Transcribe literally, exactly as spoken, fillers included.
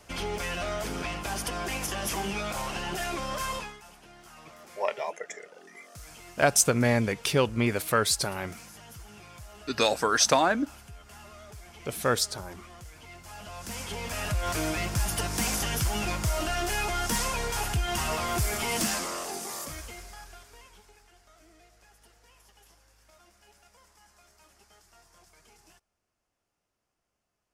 What opportunity? That's the man that killed me the first time. The first time? The first time.